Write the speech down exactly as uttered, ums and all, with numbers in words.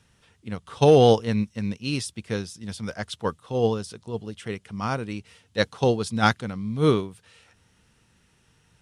you know, coal in, in the East, because, you know, some of the export coal is a globally traded commodity, that coal was not going to move.